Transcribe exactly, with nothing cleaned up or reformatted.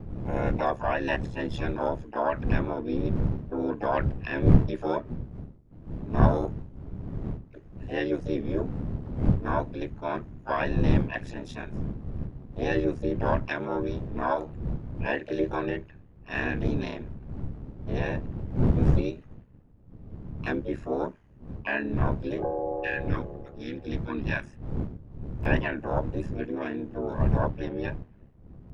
uh, the file extension of .mov to .m p four. Now here you see view. Now click on file name extensions. Here you see .mov. Now right click on it and rename. Here you see M P four and now click and now again click on yes. Drag and drop this video into Adobe Premiere.